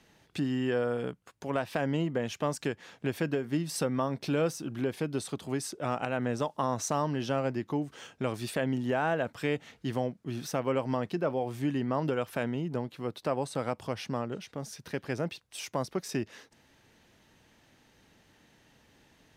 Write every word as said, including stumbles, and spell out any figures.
Puis euh, pour la famille, ben je pense que le fait de vivre ce manque-là, le fait de se retrouver à la maison ensemble, les gens redécouvrent leur vie familiale. Après, ils vont, ça va leur manquer d'avoir vu les membres de leur famille. Donc, il va tout avoir ce rapprochement-là. Je pense que c'est très présent. Puis je pense pas que c'est